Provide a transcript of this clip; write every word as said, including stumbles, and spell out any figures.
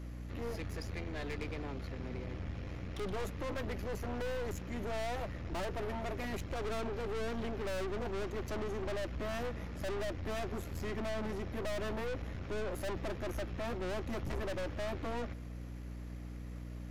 सक्सेसिंग melody के नाम से मेरी आई। तो दोस्तों मैं डिस्क्रिप्शन में इसकी जो है भाई परविंदर के इंस्टाग्राम के जो है लिंक डाल दूंगा। बहुत ही अच्छा म्यूजिक बनाते हैं, समझाते हैं, कुछ सीखना है म्यूजिक के बारे में तो संपर्क कर सकते हैं, बहुत ही अच्छे से बताते हैं। तो